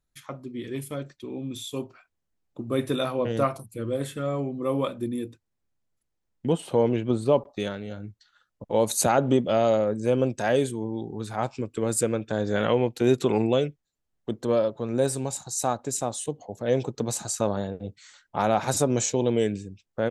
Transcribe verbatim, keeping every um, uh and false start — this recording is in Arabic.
مش حد بيقرفك، تقوم الصبح كوباية القهوة مم. بتاعتك يا باشا ومروق دنيتك. بص، هو مش بالظبط يعني يعني هو في ساعات بيبقى زي ما انت عايز، و- وساعات ما بتبقاش زي ما انت عايز. يعني اول ما ابتديت الاونلاين كنت بقى كنت لازم اصحى الساعة تسعة الصبح، وفي ايام كنت بصحى سبعة يعني، على حسب ما الشغل ما ينزل.